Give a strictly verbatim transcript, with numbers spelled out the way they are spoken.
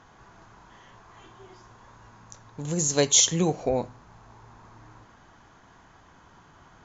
вызвать шлюху